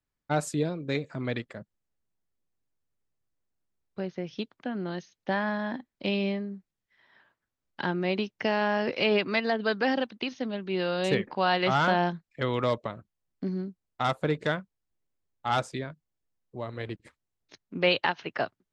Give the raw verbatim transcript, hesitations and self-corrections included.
Asia de América. Pues Egipto no está en América. Eh, ¿me las vuelves a repetir? Se me olvidó Sí. en cuál A, está. Europa, Ujú. África, Asia o América. B, África.